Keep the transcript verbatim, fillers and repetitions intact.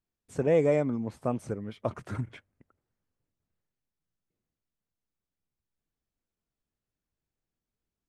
بس هي جاية من المستنصر مش اكتر.